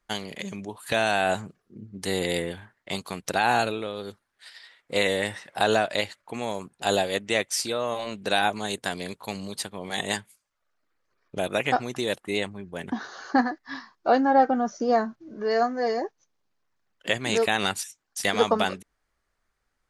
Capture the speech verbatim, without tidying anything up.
en busca de encontrarlo. Eh, a la, es como a la vez de acción, drama y también con mucha comedia. La verdad que es Ah, muy divertida y es muy buena. hoy no la conocía. ¿De dónde es? Es ¿Lo, mexicana, se se lo, llama com- Bandido.